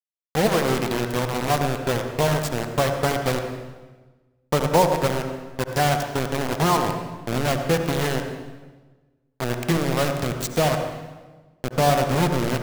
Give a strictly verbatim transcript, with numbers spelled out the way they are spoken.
overrated in a lot of the plants, and quite frankly, for the bulk of them, the task was overwhelming. And we had fifty years of accumulation of stuff. The thought of moving it